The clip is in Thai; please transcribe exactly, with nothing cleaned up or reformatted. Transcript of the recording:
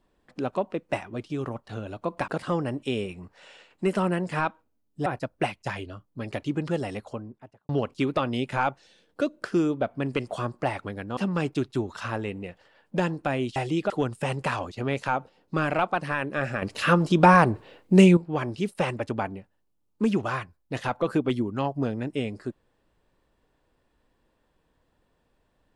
แล้วก็ไปแปะไว้ที่รถเธอแล้วก็กลับก็เท่านั้นเองในตอนนั้นครับแล้วอาจจะแปลกใจเนาะเหมือนกับที่เพื่อนๆหลายๆคนอาจจะหมวดคิ้วตอนนี้ครับก็คือแบบมันเป็นความแปลกเหมือนกันเนาะทำไมจู่ๆคาเรนเนี่ยดันไปแฮร์รี่ก็ชวนแฟนเก่าใช่ไหมครับมารับประทานอาหารค่ำที่บ้านในวันที่แฟนปัจจุบันเนี่ยไม่อยู่บ้านนะครับก็คือไปอยู่นอกเมืองนั่นเองคือ